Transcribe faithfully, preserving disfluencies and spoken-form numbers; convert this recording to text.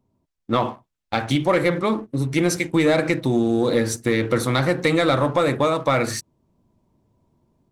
No, aquí, por ejemplo, tú tienes que cuidar que tu este, personaje tenga la ropa adecuada para